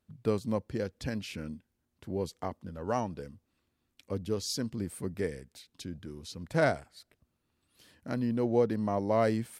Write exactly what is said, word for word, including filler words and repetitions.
does not pay attention to what's happening around them, or just simply forget to do some task. And you know what? In my life,